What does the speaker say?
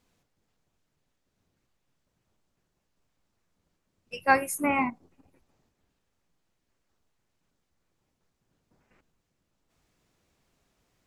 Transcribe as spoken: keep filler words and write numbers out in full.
लिखा किसने है?